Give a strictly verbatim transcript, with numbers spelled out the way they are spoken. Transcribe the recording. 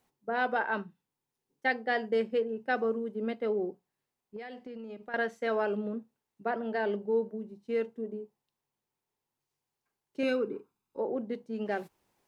Baba am caggal de heɗi kabaruji météo yaltini parasewal mum baɗngal goobuji certuɗi kewɗi o udditingal.